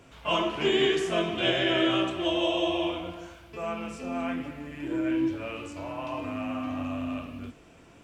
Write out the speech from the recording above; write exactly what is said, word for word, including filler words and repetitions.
On Christendale at morn, then sang the angels all.